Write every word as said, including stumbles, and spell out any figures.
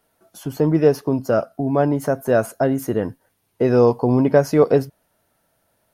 Zuzenbide hezkuntza humanizatzeaz ari ziren, edo komunikazio ez-binario hezkuntzaz?